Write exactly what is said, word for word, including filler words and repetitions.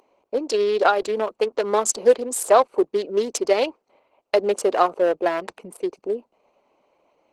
Indeed, I do not think the masterhood himself would beat me today, admitted Arthur à Bland conceitedly.